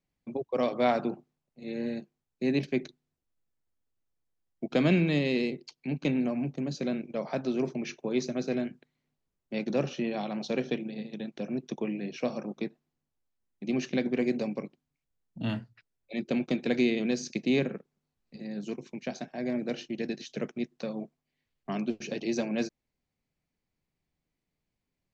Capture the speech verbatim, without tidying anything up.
بكرة بعده. إيه، هي دي الفكرة. وكمان إيه، ممكن لو ممكن مثلا لو حد ظروفه مش كويسة مثلا ما يقدرش على مصاريف ال- الإنترنت كل شهر وكده. دي مشكلة كبيرة جدا برضه. مم. يعني أنت ممكن تلاقي ناس كتير إيه، ظروفهم مش أحسن حاجة، ما يقدرش يجدد اشتراك نت، أو ما عندوش أجهزة مناسبة.